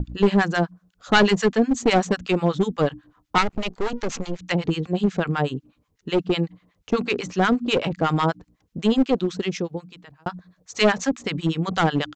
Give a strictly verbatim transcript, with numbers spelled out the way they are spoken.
لہذا خالصتاً سیاست کے موضوع پر آپ نے کوئی تصنیف تحریر نہیں فرمائی، لیکن چونکہ اسلام کے احکامات دین کے دوسرے شعبوں کی طرح سیاست سے بھی متعلق